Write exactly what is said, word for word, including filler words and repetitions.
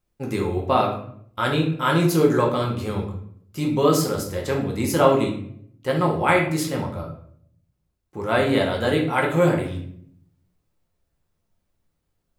देंवोवपाक आनी आनी चड लोकांक घेवंक ती बस रस्त्याच्या मदींच रावली तेन्ना वायट दिसलें म्हाका. पुराय येरादारेक आडखळ हाडिल्ली.